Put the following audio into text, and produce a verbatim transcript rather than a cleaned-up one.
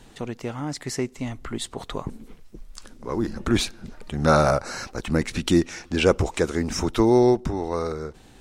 sur le terrain. Est-ce que ça a été un plus pour toi ? Bah oui, un plus. Tu m'as, bah, tu m'as expliqué déjà pour cadrer une photo, pour euh,